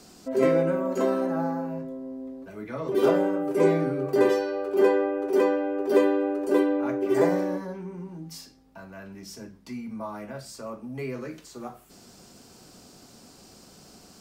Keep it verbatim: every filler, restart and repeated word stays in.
You know that I, there we go, love you. I can't, and then it's a D minor, so nearly, so that